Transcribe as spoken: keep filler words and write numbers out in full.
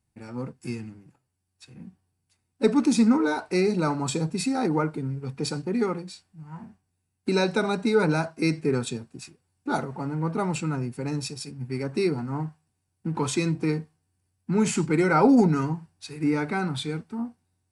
numerador y denominador. ¿Sí? La hipótesis nula es la homoselasticidad, igual que en los test anteriores, ¿no? Y la alternativa es la heteroselasticidad. Claro, cuando encontramos una diferencia significativa, ¿no? Un cociente muy superior a uno sería acá, ¿no es cierto?